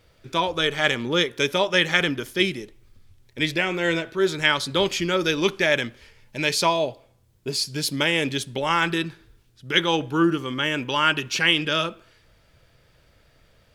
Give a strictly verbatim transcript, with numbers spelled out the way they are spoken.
and thought they'd had him licked. They thought they'd had him defeated. And he's down there in that prison house, and don't you know, they looked at him, and they saw this, this man just blinded, this big old brute of a man blinded, chained up.